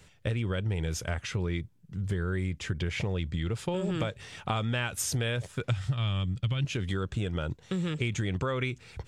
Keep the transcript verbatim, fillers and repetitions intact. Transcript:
Eddie Redmayne is actually very traditionally beautiful, mm-hmm. but uh, Matt Smith, um, a bunch of European men, mm-hmm. Adrian Brody,